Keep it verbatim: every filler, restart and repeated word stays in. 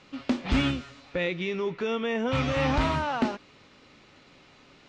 Me pegue no Kamehameha.